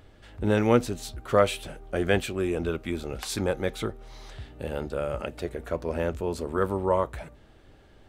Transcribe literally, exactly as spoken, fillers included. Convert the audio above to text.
And then once it's crushed, I eventually ended up using a cement mixer. And uh, I take a couple of handfuls of river rock,